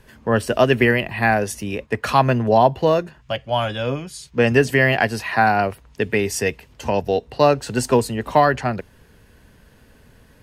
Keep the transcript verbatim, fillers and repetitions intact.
Whereas the other variant has the, the common wall plug, like one of those. But in this variant, I just have the basic twelve volt plug. So this goes in your car, trying to